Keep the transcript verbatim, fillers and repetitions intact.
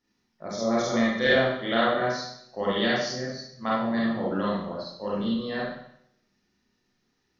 Las hojas son enteras, glabras, coriáceas, más o menos oblongas o linear-lanceoladas.